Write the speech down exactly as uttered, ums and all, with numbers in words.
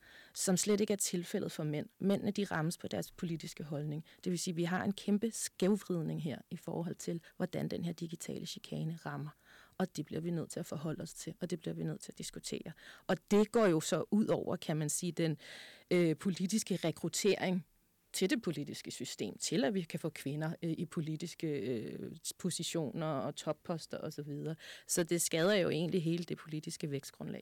som slet ikke er tilfældet for mænd. Mændene, de rammes på deres politiske holdning. Det vil sige, at vi har en kæmpe skævvridning her i forhold til, hvordan den her digitale chikane rammer. Og det bliver vi nødt til at forholde os til, og det bliver vi nødt til at diskutere. Og det går jo så ud over, kan man sige, den øh, politiske rekruttering til det politiske system, til at vi kan få kvinder øh, i politiske øh, positioner og topposter osv. Så, så det skader jo egentlig hele det politiske vækstgrundlag.